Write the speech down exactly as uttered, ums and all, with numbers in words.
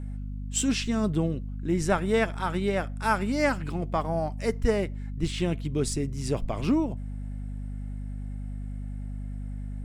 Ce chien dont les arrière-arrière-arrière-grands-parents étaient des chiens qui bossaient dix heures par jour,